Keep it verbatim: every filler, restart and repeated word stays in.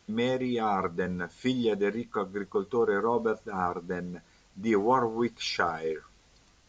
Mary Arden, figlia del ricco agricoltore Robert Arden di Warwickshire.